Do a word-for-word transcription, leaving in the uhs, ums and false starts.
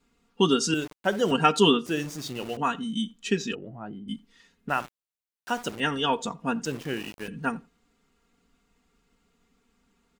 或者是他认为他做的这件事情有文化意义，确实有文化意义，那他怎么样要转换正确的语言，让